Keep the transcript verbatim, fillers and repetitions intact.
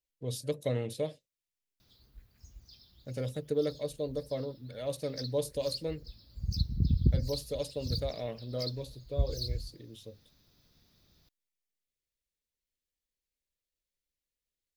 بس ده القانون صح؟ انت لو خدت بالك اصلا ده قانون اصلا البوست اصلا. البوست اصلا بتاع اه ده البوست بتاعه ام اس اي بالظبط.